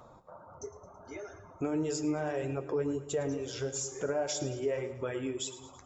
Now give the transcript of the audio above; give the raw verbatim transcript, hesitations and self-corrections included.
Ну не знаю, инопланетяне же страшные, я их боюсь.